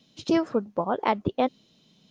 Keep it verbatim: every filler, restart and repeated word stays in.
football at the end.